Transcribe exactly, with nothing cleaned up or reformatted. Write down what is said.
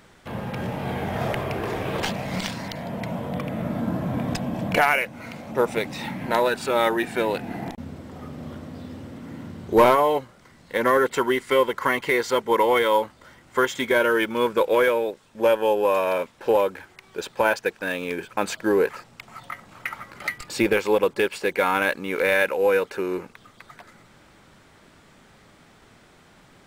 Got it. Perfect. Now let's uh, refill it. Well, in order to refill the crankcase up with oil, first you got to remove the oil level uh, plug, this plastic thing. You unscrew it. See, there's a little dipstick on it, and you add oil to